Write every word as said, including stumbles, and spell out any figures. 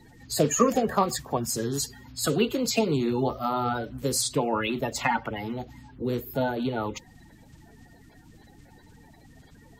So Truth and Consequences. So we continue uh, this story that's happening with, uh, you know...